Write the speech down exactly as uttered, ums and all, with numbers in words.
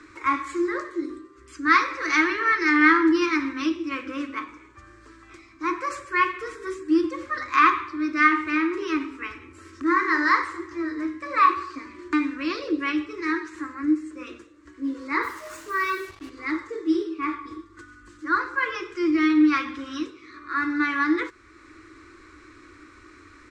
Absolutely. Smile to everyone around you and make their day better. Let us practice this beautiful act with our family and friends. SubhanAllah, such a little action can really brighten up someone's day. We love to smile. We love to be happy. Don't forget to join me again on my wonderful